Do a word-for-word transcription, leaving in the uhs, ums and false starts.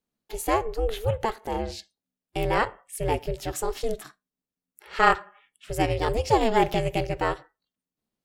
Et ça, donc je vous le partage. Et là, c'est la culture sans filtre. Ah, je vous avais bien dit que j'arriverais à le caser quelque part.